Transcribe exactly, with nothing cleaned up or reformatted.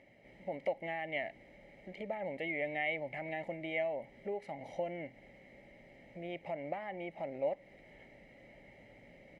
ผมตกงานเนี่ยที่บ้านผมจะอยู่ยังไงผมทำงานคนเดียวลูกสองคนมีผ่อนบ้านมีผ่อนรถ